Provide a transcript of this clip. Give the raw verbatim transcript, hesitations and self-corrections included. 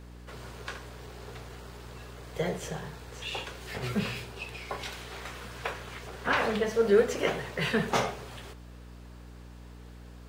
Dead silence. All right, I guess we'll do it together.